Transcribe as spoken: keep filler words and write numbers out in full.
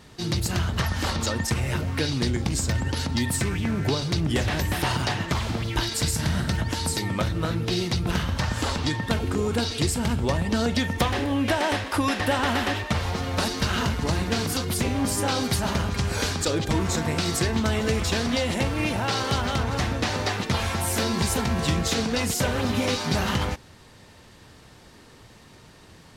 在這刻跟你戀神，如千滾一發，不自信，情慢慢變吧，越不顧得其實懷內越放得豁達，不怕懷內逐漸收窄，再抱着你這迷離長夜起下，心與心完全未想抑壓。